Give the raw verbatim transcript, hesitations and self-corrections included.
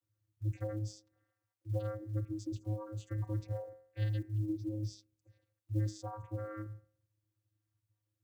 because then it produces for string quartet and it uses this software